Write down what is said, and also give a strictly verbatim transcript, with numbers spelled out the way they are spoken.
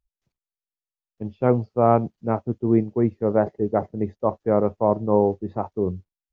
Yn siawns dda nad ydw i'n gweithio felly gallwn ni stopio ar y ffordd nôl dydd Sadwrn.